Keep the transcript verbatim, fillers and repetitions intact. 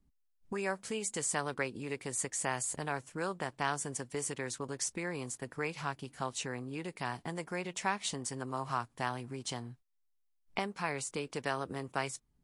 We are pleased to celebrate Utica's success and are thrilled that thousands of visitors will experience the great hockey culture in Utica and the great attractions in the Mohawk Valley region. Empire State Development Vice